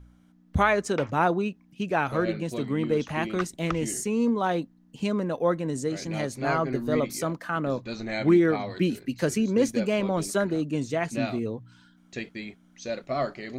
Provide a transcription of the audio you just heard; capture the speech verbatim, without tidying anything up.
prior to the bye week, he got hurt against the Green Bay Packers, and it seemed like him and the organization right, now has now developed some kind of weird beef because he missed the game on Sunday against Jacksonville. Now, take the S A T A power cable.